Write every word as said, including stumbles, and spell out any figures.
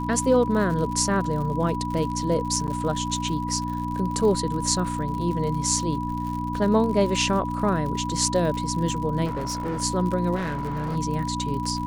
As the old man looked sadly on the white-baked lips and the flushed cheeks, contorted with suffering even in his sleep, Clement gave a sharp cry which disturbed his miserable neighbours, all slumbering around in uneasy attitudes.